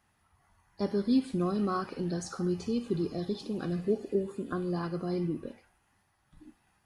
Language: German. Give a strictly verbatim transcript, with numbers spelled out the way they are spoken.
Er berief Neumark in das Komitee für die Errichtung einer Hochofenanlage bei Lübeck.